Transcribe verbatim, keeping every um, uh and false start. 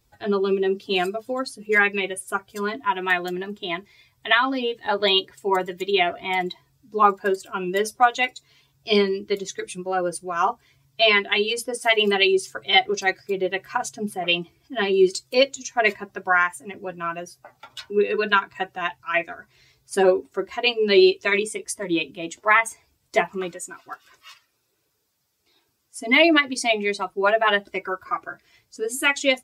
an aluminum can before. So here I've made a succulent out of my aluminum can. And I'll leave a link for the video and blog post on this project in the description below as well. And I used the setting that I used for it, which I created a custom setting, and I used it to try to cut the brass, and it would not as it would not cut that either. So for cutting the thirty-six thirty-eight gauge brass, definitely does not work. So now you might be saying to yourself, what about a thicker copper? So this is actually a